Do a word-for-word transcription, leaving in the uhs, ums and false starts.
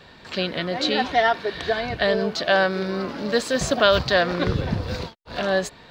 clean energy, and um, this is about um, uh,